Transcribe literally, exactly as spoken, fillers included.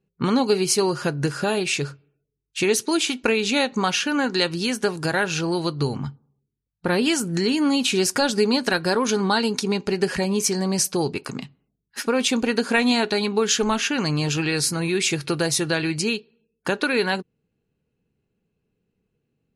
Много веселых отдыхающих. Через площадь проезжают машины для въезда в гараж жилого дома. Проезд длинный, через каждый метр огорожен маленькими предохранительными столбиками. Впрочем, предохраняют они больше машины, нежели снующих туда-сюда людей, которые иногда